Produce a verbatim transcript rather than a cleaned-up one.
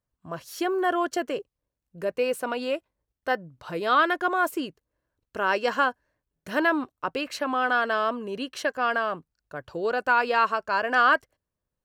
मह्यं न रोचते। गते समये तत् भयानकम् आसीत्, प्रायः धनम् अपेक्षमाणानां निरीक्षकाणां कठोरतायाः कारणात्।